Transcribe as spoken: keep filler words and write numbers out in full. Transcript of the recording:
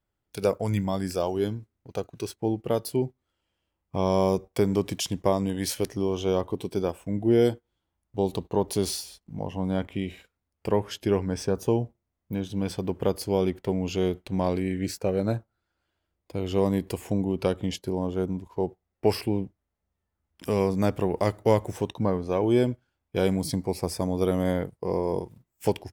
teda oni mali záujem o takúto spoluprácu. A ten dotyčný pán mi vysvetlil, že ako to teda funguje. Bol to proces možno nejakých troch štyroch mesiacov, než sme sa dopracovali k tomu, že to mali vystavené. Takže oni to fungujú takým štýlom, že jednoducho pošlú uh, najprv o akú fotku majú záujem. Ja im musím poslať samozrejme uh, fotku v